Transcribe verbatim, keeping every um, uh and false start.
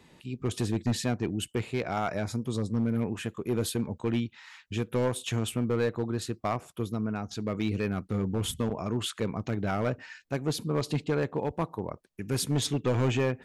prostě zvykneš si na ty úspěchy a já jsem to zaznamenal už jako i ve svém okolí, že to, z čeho jsme byli jako kdysi pav, to znamená třeba výhry nad Bosnou a Ruskem a tak dále, tak jsme vlastně chtěli jako opakovat. Ve smyslu toho, že